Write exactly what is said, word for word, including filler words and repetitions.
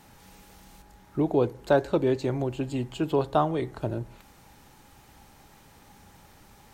如果在特别节目之际，制作单位可能